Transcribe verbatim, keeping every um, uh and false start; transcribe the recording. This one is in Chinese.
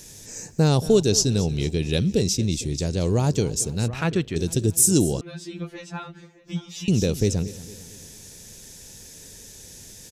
那或者是呢，我们有一个人本心理学家叫 Rogers， 那他就觉得这个自我是一个非常理性的、非常